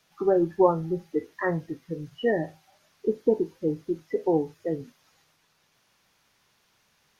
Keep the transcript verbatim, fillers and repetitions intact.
Grade One listed Anglican church is dedicated to All Saints.